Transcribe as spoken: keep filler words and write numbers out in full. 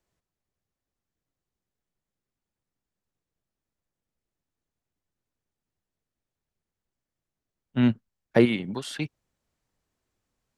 امم حقيقي بصي.